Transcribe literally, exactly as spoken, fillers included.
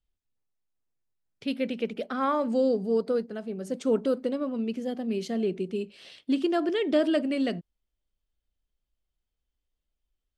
ठीक है, ठीक है, ठीक है। हाँ, वो वो तो इतना फेमस है। छोटे होते ना मैं मम्मी के साथ हमेशा लेती थी, लेकिन अब ना डर लगने लग